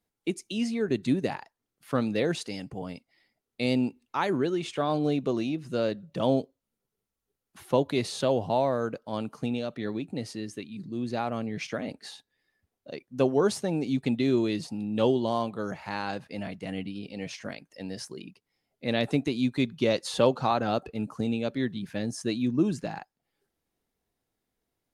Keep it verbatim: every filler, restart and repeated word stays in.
it's easier to do that from their standpoint. And I really strongly believe the don't focus so hard on cleaning up your weaknesses that you lose out on your strengths. Like, the worst thing that you can do is no longer have an identity and a strength in this league. And I think that you could get so caught up in cleaning up your defense that you lose that.